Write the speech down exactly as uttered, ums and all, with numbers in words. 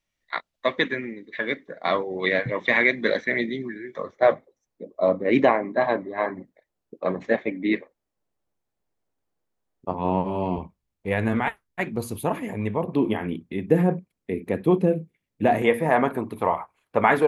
أعتقد إن الحاجات، أو يعني لو في حاجات بالأسامي دي من اللي أنت قلتها، بس تبقى بعيدة عن دهب يعني، تبقى مسافة كبيرة. اه يعني انا معاك، بس بصراحه يعني برضو يعني الذهب كتوتال، لا هي فيها اماكن تتراح. طب عايز